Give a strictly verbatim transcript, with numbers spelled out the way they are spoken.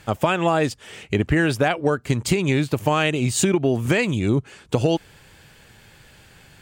Uh, finalized, it appears that work continues to find a suitable venue to hold.